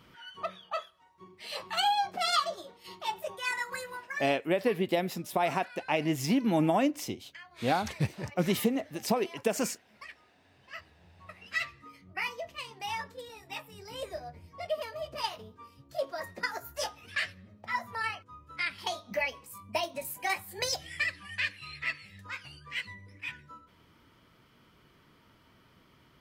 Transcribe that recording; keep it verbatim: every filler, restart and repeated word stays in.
Äh, Red Dead Redemption zwei hat eine siebenundneunzig. Ja? Und ich finde, sorry, das ist... Grapes. They disgust me.